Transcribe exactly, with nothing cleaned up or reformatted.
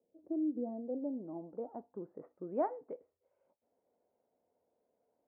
cambiándole el nombre a tus estudiantes.